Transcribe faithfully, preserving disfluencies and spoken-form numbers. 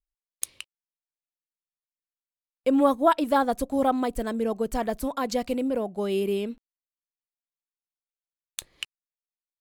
Imwe gwa ithathatũ kũhũra maita na mĩrongo ĩtandatũ anja yake nĩ mĩrongo ĩrĩ.